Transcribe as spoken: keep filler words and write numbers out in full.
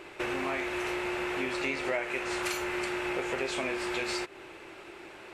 We might use these brackets, but for this one it's just